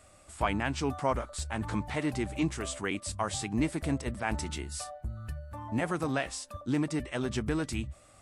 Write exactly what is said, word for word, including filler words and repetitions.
Financial products and competitive interest rates are significant advantages. Nevertheless, limited eligibility,